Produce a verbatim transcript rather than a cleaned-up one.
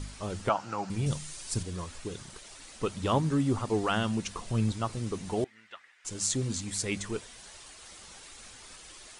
"I've got no meal," said the North Wind, "but yonder you have a ram which coins nothing but golden ducats as soon as you say to it,